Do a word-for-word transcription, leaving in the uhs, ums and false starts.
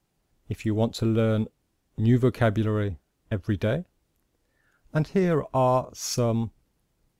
if you want to learn new vocabulary every day. And here are some